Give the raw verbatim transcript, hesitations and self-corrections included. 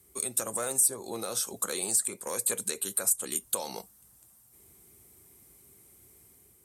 інтервенцію у наш український простір декілька століть тому.